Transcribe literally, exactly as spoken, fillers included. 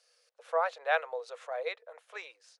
The frightened animal is afraid and flees.